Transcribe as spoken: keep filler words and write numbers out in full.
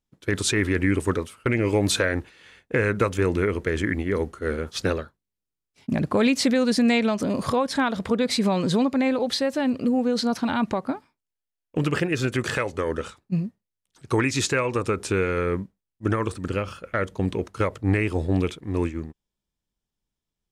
twee tot zeven jaar duren voordat de vergunningen rond zijn. Uh, dat wil de Europese Unie ook uh, sneller. Ja, de coalitie wil dus in Nederland een grootschalige productie van zonnepanelen opzetten. En hoe wil ze dat gaan aanpakken? Om te beginnen is er natuurlijk geld nodig. Mm-hmm. De coalitie stelt dat het uh, benodigde bedrag uitkomt op krap negenhonderd miljoen.